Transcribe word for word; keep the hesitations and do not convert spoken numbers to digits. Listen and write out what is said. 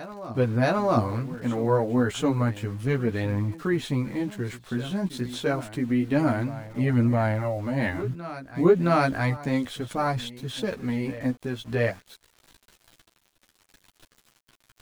But that alone, in a world where so much of vivid and increasing interest presents itself to be done, even by an old man, would not, I think, suffice to set me at this desk.